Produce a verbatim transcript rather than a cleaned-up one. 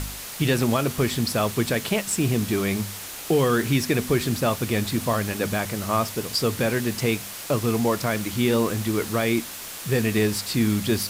he doesn't want to push himself, which I can't see him doing, or he's going to push himself again too far and end up back in the hospital. So better to take a little more time to heal and do it right than it is to just